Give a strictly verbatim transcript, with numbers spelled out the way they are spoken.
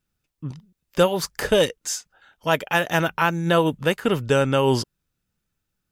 those cuts, like, I, and I know they could have done those